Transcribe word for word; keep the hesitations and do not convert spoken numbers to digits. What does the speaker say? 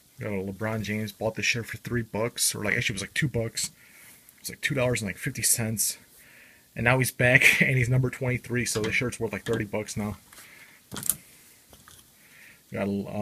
You know, LeBron James bought this shit for three bucks, or like actually it was like two bucks. It was like two dollars and like fifty cents. And now he's back and he's number twenty-three, so the shirt's worth like thirty bucks now. Got a